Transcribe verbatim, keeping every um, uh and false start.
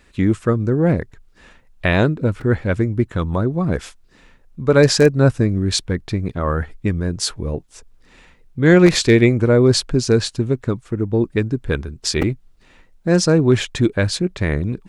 you from the wreck, and of her having become my wife. But I said nothing respecting our immense wealth, merely stating that I was possessed of a comfortable independency, as I wished to ascertain